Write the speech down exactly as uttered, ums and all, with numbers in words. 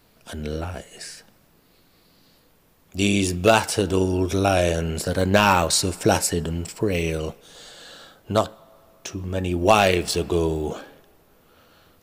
and lies. These battered old lions that are now so flaccid and frail, not too many wives ago,